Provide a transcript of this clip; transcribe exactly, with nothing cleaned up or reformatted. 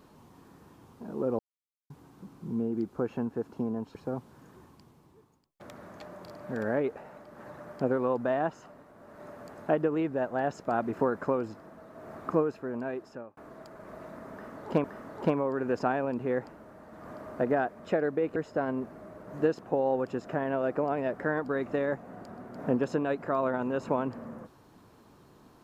a little, maybe pushing fifteen inch or so. Alright, another little bass. I had to leave that last spot before it closed closed for the night, so came came over to this island here. I got cheddar bacon on this pole, which is kind of like along that current break there, and just a night crawler on this one.